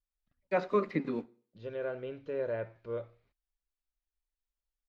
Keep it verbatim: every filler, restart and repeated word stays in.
Che ascolti tu? Generalmente rap.